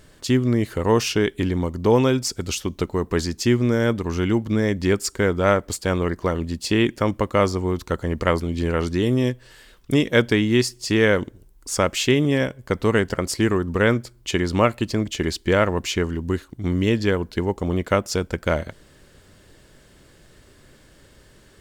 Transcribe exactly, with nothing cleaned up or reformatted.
Позитивный, хороший, или Макдональдс — это что-то такое позитивное, дружелюбное, детское, да, постоянно в рекламе детей там показывают, как они празднуют день рождения. И это и есть те сообщения, которые транслирует бренд через маркетинг, через пиар, вообще в любых медиа, вот его коммуникация такая.